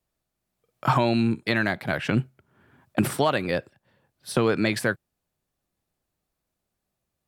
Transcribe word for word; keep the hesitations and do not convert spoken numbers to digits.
home internet connection and flooding it so it makes their